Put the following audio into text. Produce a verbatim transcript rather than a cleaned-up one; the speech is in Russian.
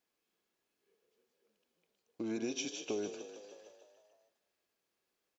увеличить стоит